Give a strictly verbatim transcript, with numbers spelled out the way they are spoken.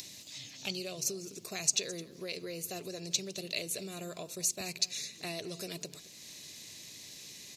And you'd also question or raise that within the chamber that it is a matter of respect, uh, looking at the